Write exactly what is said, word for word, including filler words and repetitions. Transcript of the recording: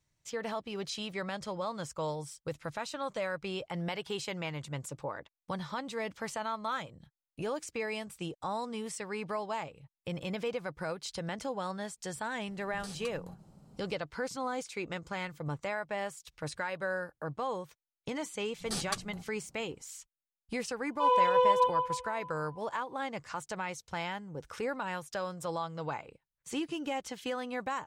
It's here to help you achieve your mental wellness goals with professional therapy and medication management support. one hundred percent online. You'll experience the all-new Cerebral Way, an innovative approach to mental wellness designed around you. You'll get a personalized treatment plan from a therapist, prescriber, or both in a safe and judgment-free space. Your Cerebral therapist or prescriber will outline a customized plan with clear milestones along the way, so you can get to feeling your best.